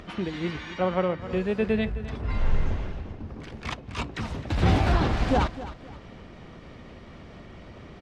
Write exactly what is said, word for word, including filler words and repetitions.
फटाफट फटाफट दे दे दे दे